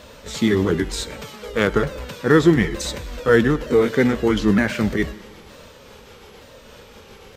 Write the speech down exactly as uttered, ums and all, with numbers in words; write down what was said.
съебываются. Это, разумеется, пойдет только на пользу нашим предприятиям.